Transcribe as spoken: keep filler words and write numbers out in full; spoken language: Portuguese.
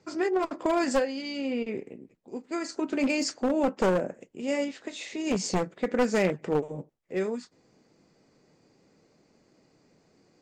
As mesma coisa, e o que eu escuto ninguém escuta, e aí fica difícil, porque, por exemplo, eu